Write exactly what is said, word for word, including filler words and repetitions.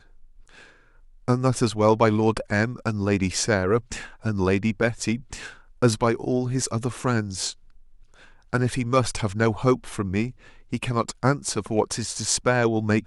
and that as well by Lord M and Lady Sarah and Lady Betty, as by all his other friends. And if he must have no hope from me, he cannot answer for what his despair will make